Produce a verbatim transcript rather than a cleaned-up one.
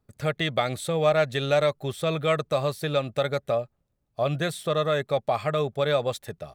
ପଥଟି ବାଂଶୱାରା ଜିଲ୍ଲାର କୁଶଲଗଡ଼ ତହସିଲ ଅନ୍ତର୍ଗତ ଅନ୍ଦେଶ୍ୱରର ଏକ ପାହାଡ଼ ଉପରେ ଅବସ୍ଥିତ ।